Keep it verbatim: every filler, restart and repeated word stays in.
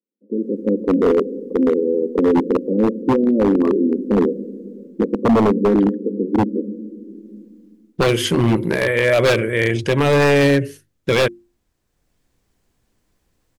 siempre está como, como, como importancia y España. No sé cómo los ven estos grupos. Pues, eh, a ver, el tema de... de ver,